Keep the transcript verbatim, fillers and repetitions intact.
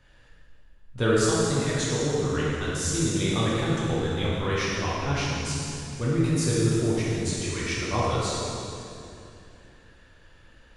There is something extraordinary and seemingly unaccountable in the operation of our passions when we consider the fortunate situation of others.